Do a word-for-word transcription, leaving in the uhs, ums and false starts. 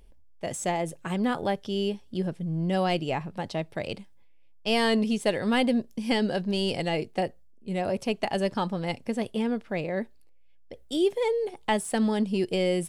that says, I'm not lucky. You have no idea how much I've prayed. And he said it reminded him of me. And I, that, you know, I take that as a compliment because I am a prayer. But even as someone who is